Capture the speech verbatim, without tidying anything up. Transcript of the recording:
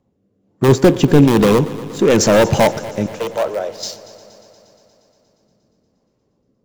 roasted chicken noodle, sweet and sour pork, and claypot rice.